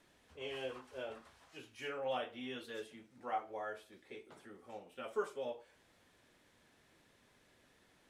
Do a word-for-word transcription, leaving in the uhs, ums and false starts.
and uh, just general ideas as you route wires through through homes. Now, first of all,